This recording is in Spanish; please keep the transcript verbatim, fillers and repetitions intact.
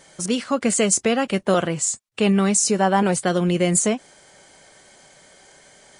Dijo que se espera que Torres, que no es ciudadano estadounidense,